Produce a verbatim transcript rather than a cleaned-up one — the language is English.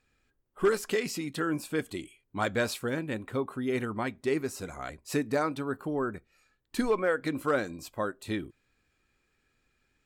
Chris Casey turns fifty. My best friend and co-creator Mike Davis and I sit down to record Two American Friends Part two.